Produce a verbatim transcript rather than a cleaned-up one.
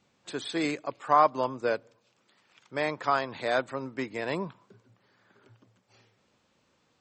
to see a problem that mankind had from the beginning.